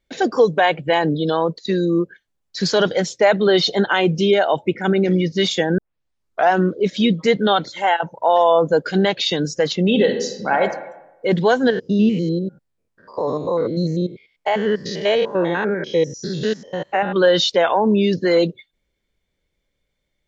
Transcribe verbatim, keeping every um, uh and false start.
difficult back then, you know, to to sort of establish an idea of becoming a musician um, if you did not have all the connections that you needed, right? It wasn't as easy or easy as today for younger kids to just establish their own music